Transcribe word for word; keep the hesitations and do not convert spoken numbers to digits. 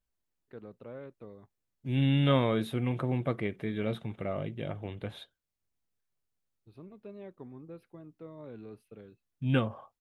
que lo trae todo. No, eso nunca fue un paquete, yo las compraba y ya juntas. Eso no tenía como un descuento de los tres. No.